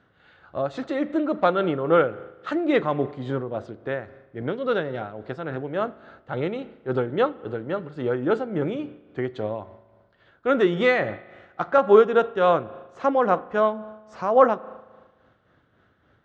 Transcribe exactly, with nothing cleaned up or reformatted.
어, 실제 일 등급 받는 인원을 한 개 과목 기준으로 봤을 때 몇 명 정도 되느냐고 계산을 해보면 당연히 여덟 명, 여덟 명, 그래서 열여섯 명이 되겠죠. 그런데 이게 아까 보여드렸던 삼월 학평, 사월 학